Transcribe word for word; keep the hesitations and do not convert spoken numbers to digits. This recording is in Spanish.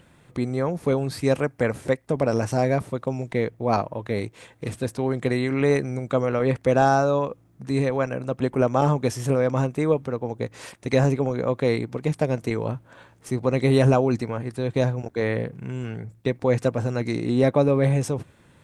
opinión fue un cierre perfecto para la saga. Fue como que, wow, ok, esto estuvo increíble, nunca me lo había esperado. Dije, bueno, era una película más, aunque sí se lo veía más antigua, pero como que te quedas así como que, ok, ¿por qué es tan antigua? Se supone que ya es la última, y tú te quedas como que, "Mm, ¿qué puede estar pasando aquí?". Y ya cuando ves eso